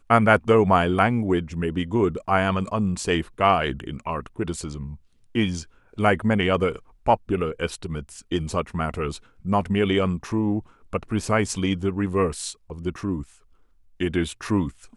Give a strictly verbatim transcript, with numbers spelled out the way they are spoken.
and that though my language may be good, I am an unsafe guide in art criticism, is, like many other popular estimates in such matters, not merely untrue, but precisely the reverse of the truth. It is truth